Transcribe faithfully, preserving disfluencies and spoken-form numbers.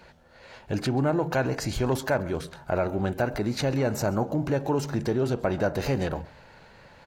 El tribunal local exigió los cambios al argumentar que dicha alianza no cumplía con los criterios de paridad de género.